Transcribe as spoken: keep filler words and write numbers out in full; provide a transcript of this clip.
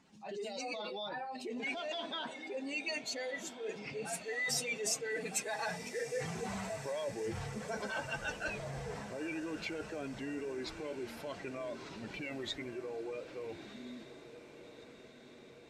I just asked part one. Can you, get, can you get charged with conspiracy to start a tractor? Probably. I gotta go check on Doodle. He's probably fucking up. My camera's gonna get all wet though.